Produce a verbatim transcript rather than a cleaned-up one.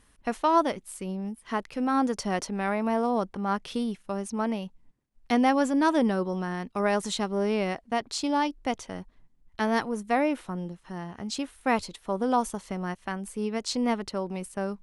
Her father, it seems, had commanded her to marry my lord the Marquis for his money, and there was another nobleman, or else a chevalier, that she liked better, and that was very fond of her, and she fretted for the loss of him, I fancy, but she never told me so.